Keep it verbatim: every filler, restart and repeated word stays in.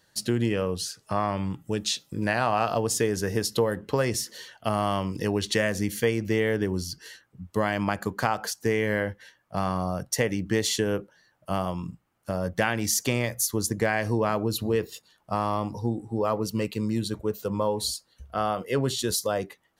Studios, um, which now I, I would say is a historic place. Um, it was Jazzy Faye there. There was Brian Michael Cox there, uh, Teddy Bishop. Um, uh, Donnie Scantz was the guy who I was with, um, who, who I was making music with the most. Um, it was just like